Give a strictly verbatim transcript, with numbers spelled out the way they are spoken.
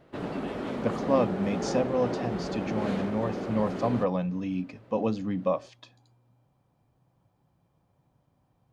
The club made several attempts to join the North Northumberland League but was rebuffed.